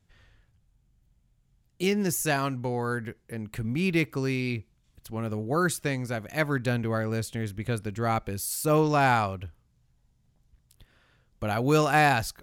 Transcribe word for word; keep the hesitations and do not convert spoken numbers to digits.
in the soundboard and comedically, it's one of the worst things I've ever done to our listeners because the drop is so loud. But I will ask,